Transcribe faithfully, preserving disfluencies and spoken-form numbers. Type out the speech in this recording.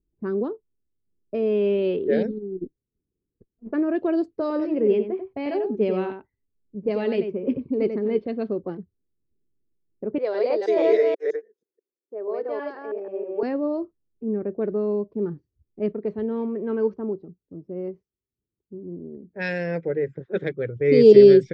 changua. Eh, ¿Ya? y ahorita no recuerdo todos los ingredientes, pero lleva, lleva leche. Le echan leche a esa sopa. Creo que lleva Sí, leche, eh, cebolla, eh, huevo y no recuerdo qué más. Eh, porque esa no, no me gusta mucho. Entonces, mm, ah, por eso, te acordé, se me sí,